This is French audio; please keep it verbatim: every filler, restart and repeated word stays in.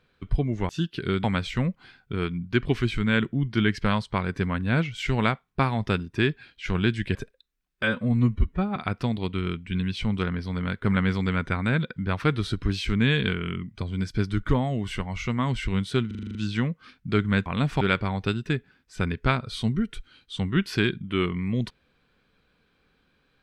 promouvoir euh, formation euh, des professionnels ou de l'expérience par les témoignages sur la parentalité, sur l'éducation. On ne peut pas attendre de, d'une émission de la maison des ma- comme la Maison des Maternelles, ben en fait de se positionner euh, dans une espèce de camp ou sur un chemin ou sur une seule vision dogmatique par l'information de la parentalité. Ça n'est pas son but. Son but, c'est de montrer